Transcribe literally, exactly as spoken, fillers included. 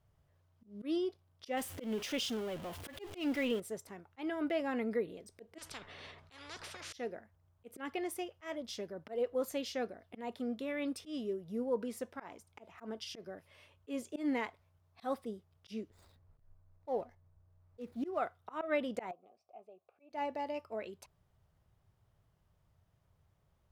Read just the nutritional label. Forget the ingredients this time. I know I'm big on ingredients, but this time, and look for sugar. It's not going to say added sugar, but it will say sugar. And I can guarantee you, you will be surprised at how much sugar is in that healthy juice. Or, if you are already diagnosed as a pre-diabetic or a